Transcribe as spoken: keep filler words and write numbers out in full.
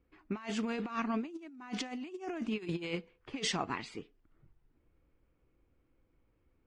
مجموعه برنامه مجله رادیویی کشاورزی.